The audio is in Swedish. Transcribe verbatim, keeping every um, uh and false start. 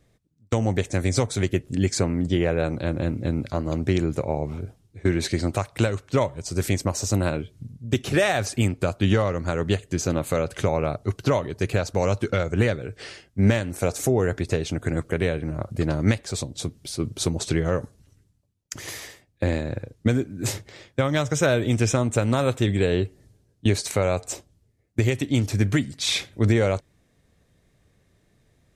de objekten finns också, vilket liksom ger en, en, en annan bild av hur du ska liksom tackla uppdraget. Så det finns massa sådana här, det krävs inte att du gör de här objektiserna för att klara uppdraget. Det krävs bara att du överlever. Men för att få reputation och kunna uppgradera dina, dina mechs och sånt så, så, så måste du göra dem. Eh, men det, det var en ganska så här intressant så här narrativ grej, just för att det heter Into the Breach, och det gör att